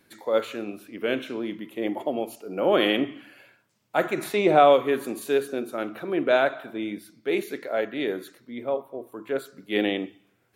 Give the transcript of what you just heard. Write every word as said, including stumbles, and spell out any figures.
questions eventually became almost annoying, I could see how his insistence on coming back to these basic ideas could be helpful for just beginning